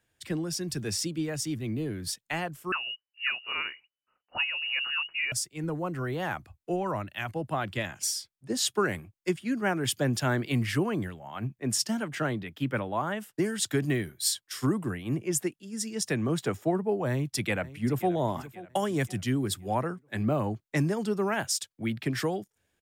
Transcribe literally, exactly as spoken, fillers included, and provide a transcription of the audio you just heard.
Can listen to the C B S Evening News ad-free in the Wondery app or on Apple Podcasts. This spring, if you'd rather spend time enjoying your lawn instead of trying to keep it alive, there's good news. TruGreen is the easiest and most affordable way to get a beautiful lawn. All you have to do is water and mow, and they'll do the rest. Weed control,